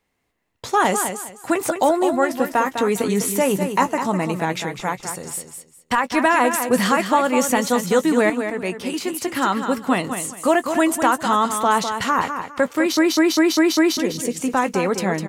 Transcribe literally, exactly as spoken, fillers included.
Plus, Quince only works with factories that use safe and ethical manufacturing practices. Pack your bags with high-quality essentials you'll be wearing for vacations to come with Quince. Go to quince dot com slash pack for free, free, free, free, free, free, sixty-five day returns.